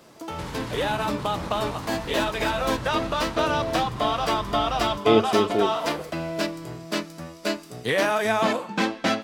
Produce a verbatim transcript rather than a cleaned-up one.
Sì, sì, sì. Yeah, yeah.